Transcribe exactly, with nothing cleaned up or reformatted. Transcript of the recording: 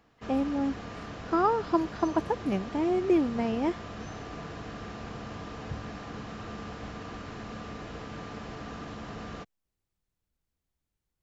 Em, ơ, khó không không có thích những cái điều này á.